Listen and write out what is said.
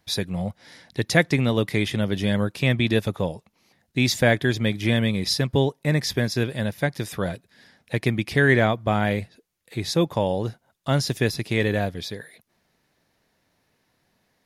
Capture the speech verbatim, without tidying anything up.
signal, detecting the location of a jammer can be difficult. These factors make jamming a simple, inexpensive, and effective threat that can be carried out by a so-called unsophisticated adversary.